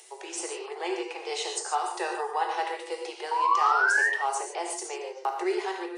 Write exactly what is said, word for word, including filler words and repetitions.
Obesity-related conditions cost over one hundred fifty billion dollars in costs, an estimated three hundred